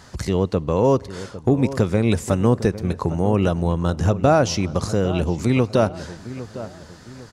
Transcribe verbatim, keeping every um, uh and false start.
בבחירות הבאות הוא מתכוון לפנות את מקומו למועמד הבא שיבחר להוביל אותה.